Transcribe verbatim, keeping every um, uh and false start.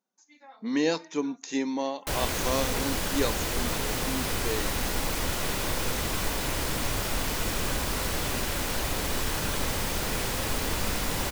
Mehr zum Thema erfahren Sie auf unserer Homepage.